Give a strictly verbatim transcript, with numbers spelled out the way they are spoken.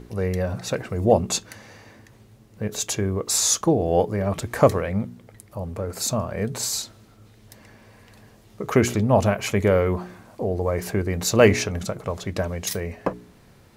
the uh, section we want. It's to score the outer covering on both sides, but crucially not actually go all the way through the insulation, because that could obviously damage the